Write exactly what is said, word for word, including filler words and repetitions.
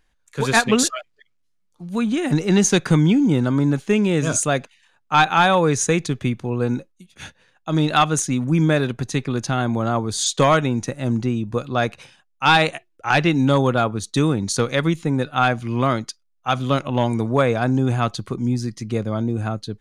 because well, it's an well, exciting thing. Well, yeah, and, and it's a communion. I mean, the thing is, yeah. it's like I, I always say to people, and I mean, obviously, we met at a particular time when I was starting to M D, but like I I didn't know what I was doing. So everything that I've learned, I've learned along the way. I knew how to put music together. I knew how to